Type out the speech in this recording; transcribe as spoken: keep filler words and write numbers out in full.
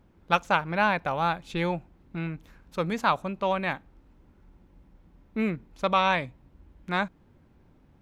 รักษาไม่ได้แต่ว่าชิลอืมส่วนพี่สาวคนโตเนี่ยอืมสบายนะ